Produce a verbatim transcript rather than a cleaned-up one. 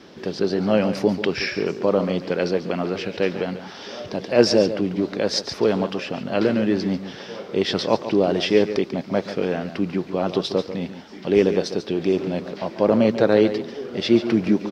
Ez, ez egy nagyon fontos paraméter ezekben az esetekben. Tehát ezzel tudjuk ezt folyamatosan ellenőrizni, és az aktuális értéknek megfelelően tudjuk változtatni a lélegeztetőgépnek a paramétereit, és így tudjuk